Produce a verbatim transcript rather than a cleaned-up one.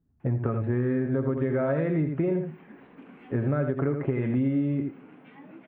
Entonces luego llega él y tin. Es más, yo creo que él y